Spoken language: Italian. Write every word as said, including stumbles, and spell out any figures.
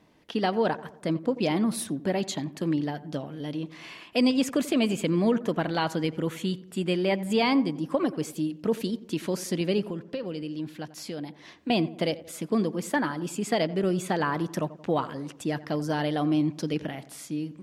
Chi lavora a tempo pieno supera i centomila dollari. E negli scorsi mesi si è molto parlato dei profitti delle aziende e di come questi profitti fossero i veri colpevoli dell'inflazione, mentre, secondo questa analisi, sarebbero i salari troppo alti a causare l'aumento dei prezzi.